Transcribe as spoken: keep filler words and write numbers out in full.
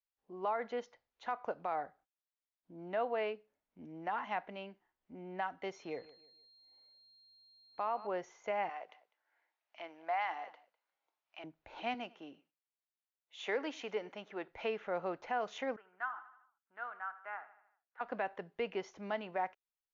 largest chocolate bar. No way, not happening, not this year. Bob was sad and mad and panicky. Surely she didn't think he would pay for a hotel. Surely not. No, not that. Talk about the biggest money racket